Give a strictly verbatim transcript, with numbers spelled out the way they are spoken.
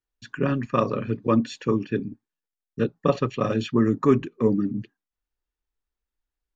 His grandfather had once told him that butterflies were a good omen.